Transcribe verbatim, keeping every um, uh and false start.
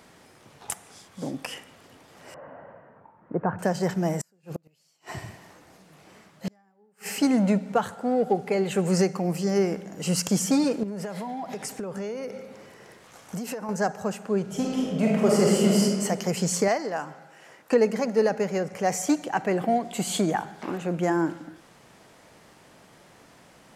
Donc, les partages d'Hermès aujourd'hui. Au fil du parcours auquel je vous ai convié jusqu'ici, nous avons exploré différentes approches poétiques du processus sacrificiel que les Grecs de la période classique appelleront thusia. Je veux bien